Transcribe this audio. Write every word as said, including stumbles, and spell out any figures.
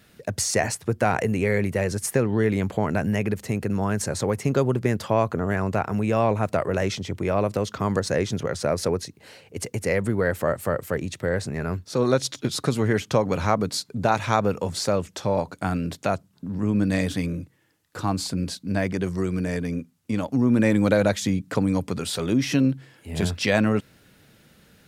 obsessed with that in the early days. It's still really important, that negative thinking mindset. So I think I would have been talking around that, and we all have that relationship. We all have those conversations with ourselves. So it's it's it's everywhere for for, for each person, you know. So let's, it's because we're here to talk about habits. That habit of self-talk and that ruminating, constant negative ruminating, you know, ruminating without actually coming up with a solution, yeah. just general.